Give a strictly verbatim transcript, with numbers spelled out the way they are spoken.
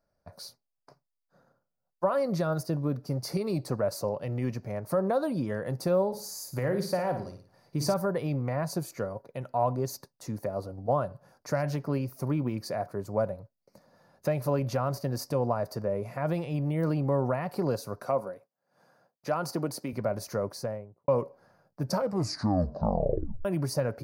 Brian Johnston would continue to wrestle in New Japan for another year until, very sadly, he suffered a massive stroke in August two thousand one, tragically three weeks after his wedding. Thankfully, Johnston is still alive today, having a nearly miraculous recovery. Johnston would speak about his stroke, saying, quote, "The type of stroke ninety percent of